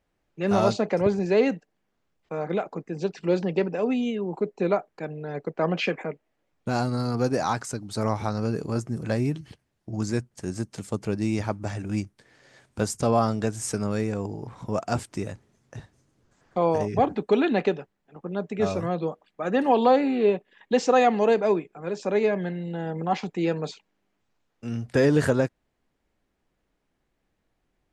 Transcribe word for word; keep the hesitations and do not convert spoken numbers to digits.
لان انا اه. اصلا كان وزني زايد. فلا كنت نزلت في الوزن جامد قوي، وكنت لا كان كنت عملت شيب حلو. لا انا بادئ عكسك بصراحة، انا بادئ وزني قليل وزدت زدت الفترة دي حبة حلوين، بس طبعا جت الثانوية ووقفت يعني. اه ايوه. برضه كلنا كده يعني، كنا بتيجي اه. السنوات وقف بعدين والله. لسه راجع من قريب قوي، انا لسه راجع من من عشرة ايام مثلا. انت ايه اللي خلاك